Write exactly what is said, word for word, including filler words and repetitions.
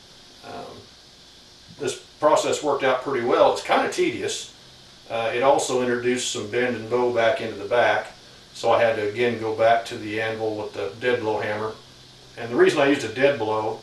Um, this process worked out pretty well. It's kind of tedious. Uh, it also introduced some bend and bow back into the back, so I had to again go back to the anvil with the dead blow hammer. And the reason I used a dead blow